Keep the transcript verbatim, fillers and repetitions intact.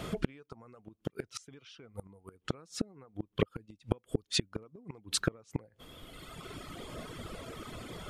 При этом она будет, это совершенно новая трасса, она будет проходить в обход всех городов, она будет скоростная.